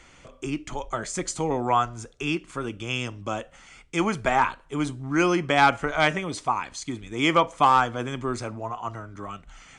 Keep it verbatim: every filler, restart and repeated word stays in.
eight to- or six total runs, eight for the game, but it was bad. It was really bad for, I think it was five, excuse me. They gave up five. I think the Brewers had one unearned run.